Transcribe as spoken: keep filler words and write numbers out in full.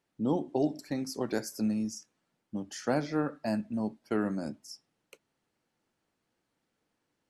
No old kings or destinies, no treasure and no pyramids.